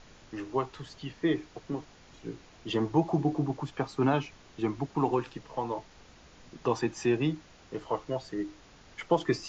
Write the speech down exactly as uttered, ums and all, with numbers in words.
Je vois tout ce qu'il fait. Franchement, je- j'aime beaucoup, beaucoup, beaucoup ce personnage. J'aime beaucoup le rôle qu'il prend dans, dans cette série. Et franchement, c'est, je pense que si